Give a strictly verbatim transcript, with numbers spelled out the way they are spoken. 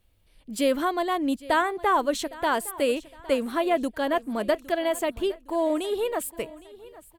जेव्हा मला नितांत आवश्यकता असते तेव्हा या दुकानात मदत करण्यासाठी कोणीही नसते.